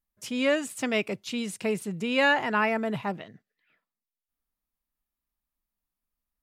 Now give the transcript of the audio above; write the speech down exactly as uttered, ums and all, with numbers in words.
tortillas to make a cheese quesadilla, and I am in heaven.